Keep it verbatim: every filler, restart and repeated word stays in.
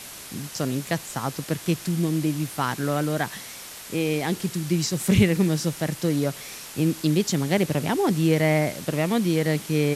sono incazzato perché tu non devi farlo, allora eh, anche tu devi soffrire come ho sofferto io. In- invece magari proviamo a dire proviamo a dire che